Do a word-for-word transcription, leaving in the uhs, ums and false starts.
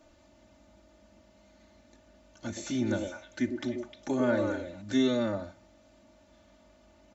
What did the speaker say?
афина ты тупая да